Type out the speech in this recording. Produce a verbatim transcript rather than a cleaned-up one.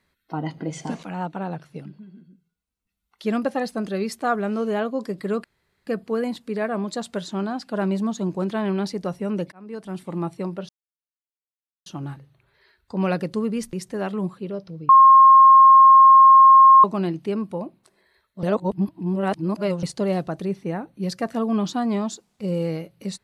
para expresar. Preparada para la acción. Quiero empezar esta entrevista hablando de algo que creo que puede inspirar a muchas personas que ahora mismo se encuentran en una situación de cambio o transformación personal, como la que tú viviste, darle un giro a tu vida. Con el tiempo, una historia de Patricia, y es que hace algunos años eh, esto